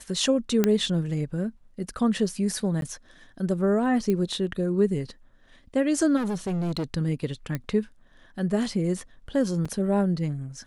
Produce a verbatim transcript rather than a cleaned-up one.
the short duration of labour, its conscious usefulness, and the variety which should go with it, there is another thing needed to make it attractive, and that is pleasant surroundings.